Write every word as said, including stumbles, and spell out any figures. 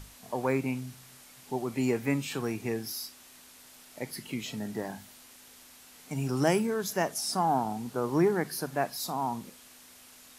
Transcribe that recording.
awaiting what would be eventually his execution and death. And he layers that song, the lyrics of that song,